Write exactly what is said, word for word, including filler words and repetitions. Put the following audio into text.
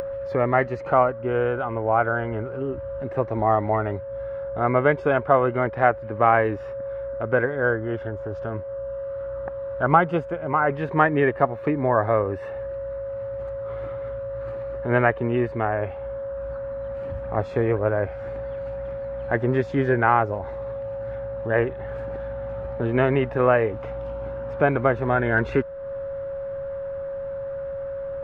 So I might just call it good on the watering and, until tomorrow morning. Um, eventually I'm probably going to have to devise a better irrigation system. I might just, I just might need a couple feet more of hose. And then I can use my, I'll show you what I, I can just use a nozzle, right? There's no need to like spend a bunch of money on shit.